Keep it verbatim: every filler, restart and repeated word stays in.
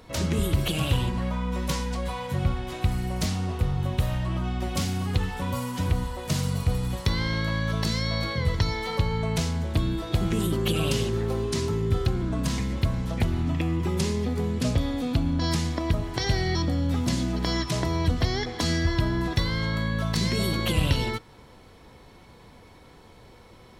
Big game. Big game. Big game.